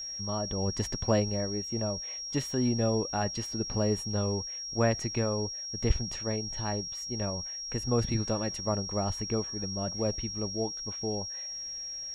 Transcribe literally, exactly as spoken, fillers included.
mud or just the playing areas, you know, just so you know, uh, just so the players know where to go, the different terrain types, you know, because most people don't like to run on grass, they go through the mud where people have walked before.